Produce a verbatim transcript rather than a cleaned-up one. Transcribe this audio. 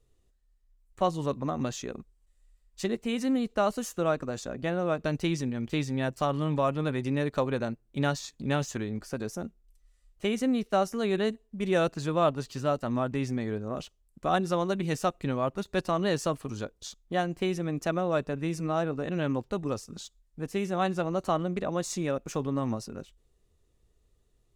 Fazla uzatmadan başlayalım. Şimdi teizmin iddiası şudur arkadaşlar. Genel olarak ben teizm diyorum. Teizm yani Tanrı'nın varlığını ve dinleri kabul eden inanç, inanç söyleyeyim kısacası. Teizmin iddiasına göre bir yaratıcı vardır ki zaten var, deizme göre de var. Ve aynı zamanda bir hesap günü vardır ve Tanrı hesap soracaktır. Yani teizmin temel olarak da deizmle ayrıldığı en önemli nokta burasıdır. Ve teizm aynı zamanda Tanrı'nın bir amaç için yaratmış olduğundan bahseder.